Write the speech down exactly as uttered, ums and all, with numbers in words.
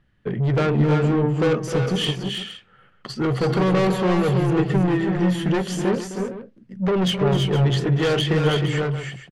Giden yolculukta satış, faturadan sonra hizmetin verildiği süreçse danışman, yani işte diğer şeyler düşün.